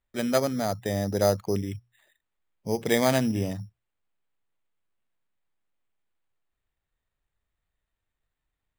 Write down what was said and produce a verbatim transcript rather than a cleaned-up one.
वृंदावन में आते हैं विराट कोहली। वो प्रेमानंद जी हैं।